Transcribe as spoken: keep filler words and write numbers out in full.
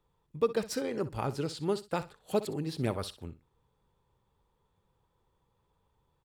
بہٕ گژھے نہٕ بازرس منٛز تتھ ہۄژوٕنس مٮ۪وس کُن۔